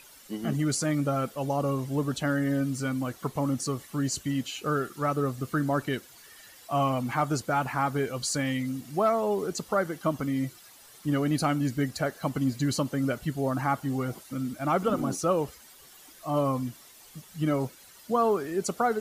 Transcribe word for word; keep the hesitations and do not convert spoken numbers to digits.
Mm-hmm. And he was saying that a lot of libertarians and like proponents of free speech, or rather of the free market, um, have this bad habit of saying, well, it's a private company. You know, anytime these big tech companies do something that people aren't happy with, and, and I've done it myself, um, you know, well, it's a private